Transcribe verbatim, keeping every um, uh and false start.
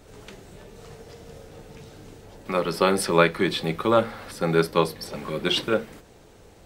Dobro, zovem se Lajković Nikola, sedamdeset osmo sam godište.